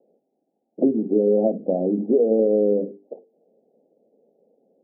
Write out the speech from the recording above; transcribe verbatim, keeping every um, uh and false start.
Pois é, rapaz, é...